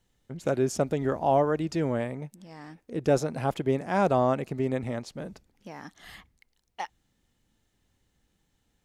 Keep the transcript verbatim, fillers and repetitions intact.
That is something you're already doing. Yeah. It doesn't have to be an add-on. It can be an enhancement. Yeah.